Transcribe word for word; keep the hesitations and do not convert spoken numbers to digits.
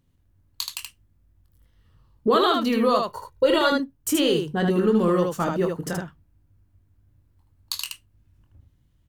One of the rock wey don tey na the Olumo rock for Abeokuta.